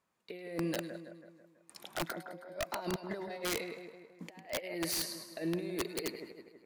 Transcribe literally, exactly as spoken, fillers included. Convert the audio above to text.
in um, W A, that is a new. It,